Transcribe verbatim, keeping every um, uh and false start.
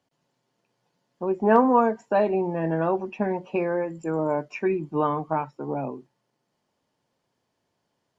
There was no more exciting than an overturned carriage or a tree blown across the road.